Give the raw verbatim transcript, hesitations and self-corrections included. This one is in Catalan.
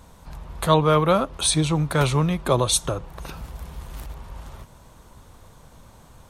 Cal veure si és un cas únic a l'Estat.